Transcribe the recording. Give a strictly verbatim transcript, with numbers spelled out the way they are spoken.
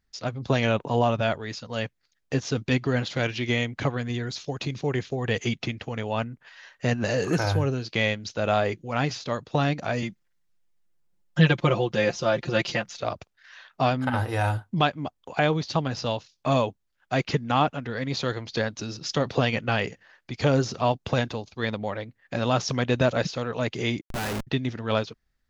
I've been playing a, a lot of that recently. It's a big grand strategy game covering the years fourteen forty-four to eighteen twenty-one. And uh, this is Okay. one of those games that I, when I start playing, I I need to put a whole day aside because I can't stop. Um, Uh, yeah. my, my I always tell myself, oh, I cannot under any circumstances start playing at night because I'll play until three in the morning. And the last time I did that, I started at like eight and I didn't even realize it.